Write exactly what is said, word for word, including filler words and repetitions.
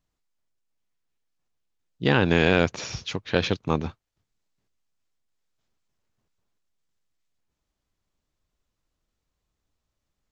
Yani evet, çok şaşırtmadı.